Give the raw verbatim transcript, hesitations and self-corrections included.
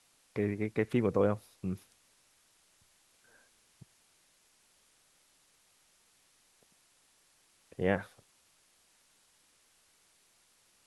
cái cái cái phim của tôi không? Ừ. Thế à?